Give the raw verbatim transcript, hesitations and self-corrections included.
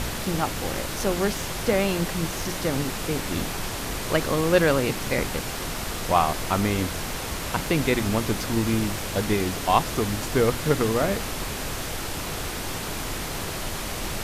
enough for it. So we're staying consistently busy. Like, literally, it's very busy. Wow. I mean, I think getting one to two leads a day is awesome still, right?